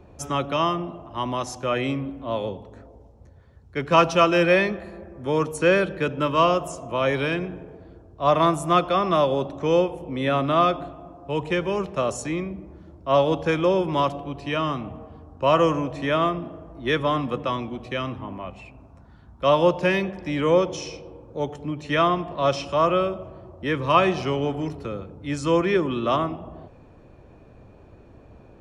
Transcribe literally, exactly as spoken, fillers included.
Անձնական համասկային աղոթք։ Կքաջալերենք, որ ձեր գտնված վայրեն առանձնական աղոթքով միանաք հոգևոր դասին, աղոթելով մարդկության, բարօրության և անվտանգության համար։ Կաղոթենք Տիրոջ օգնությամբ աշխարհը և հայ ժողովուրդը իզորի ու լան